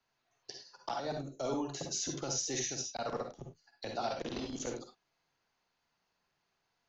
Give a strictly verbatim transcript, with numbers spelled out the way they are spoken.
I am an old, superstitious Arab, and I believe in